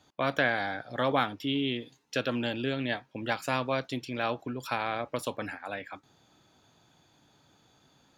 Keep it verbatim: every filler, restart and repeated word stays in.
ว่าแต่ระหว่างที่จะดำเนินเรื่องเนี่ยผมอยากทราบว่าจริงๆแล้วคุณลูกค้าประสบปัญหาอะไรครับ